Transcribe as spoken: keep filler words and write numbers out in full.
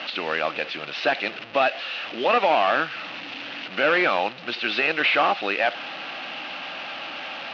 story I'll get to in a second, but one of our very own, Mister Xander Schauffele,